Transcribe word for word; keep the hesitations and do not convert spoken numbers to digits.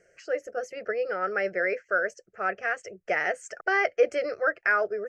Actually supposed to be bringing on my very first podcast guest, but it didn't work out. We were